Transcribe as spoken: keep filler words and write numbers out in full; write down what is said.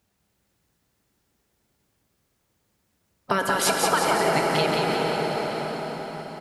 맞아, 식구가 되는 느낌.